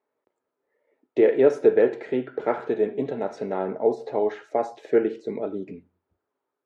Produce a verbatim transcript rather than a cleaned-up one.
Der Erste Weltkrieg brachte den internationalen Austausch fast völlig zum Erliegen.